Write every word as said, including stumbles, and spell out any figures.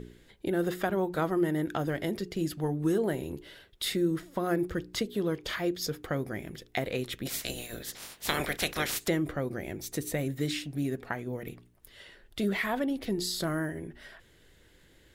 You know, the federal government and other entities were willing to fund particular types of programs at H B C Us, some particular STEM programs, to say this should be the priority. Do you have any concern